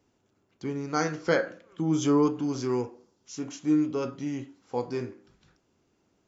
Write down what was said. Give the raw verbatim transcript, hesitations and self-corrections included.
twenty nine Feb two zero two zero sixteen thirty fourteen